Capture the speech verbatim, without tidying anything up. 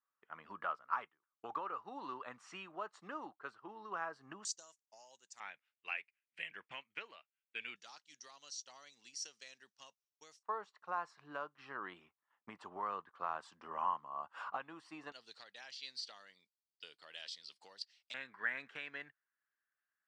I mean, who doesn't? I do. Well, go to Hulu and see what's new, because Hulu has new stuff all the time, like Vanderpump Villa, the new docudrama starring Lisa Vanderpump, where first-class luxury meets world-class drama. A new season of The Kardashians starring the Kardashians, of course, and Gran came in